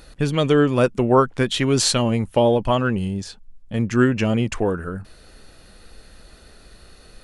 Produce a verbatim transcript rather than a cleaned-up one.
His mother let the work that she was sewing fall upon her knees and drew Johnny toward her.